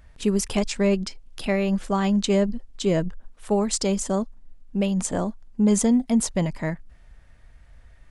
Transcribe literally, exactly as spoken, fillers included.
She was ketch-rigged, carrying flying jib, jib, fore staysail, mainsail, mizzen, and spinnaker.